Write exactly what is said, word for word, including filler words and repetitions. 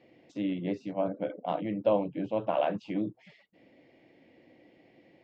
自己也喜欢可能啊运动，比如说打篮球。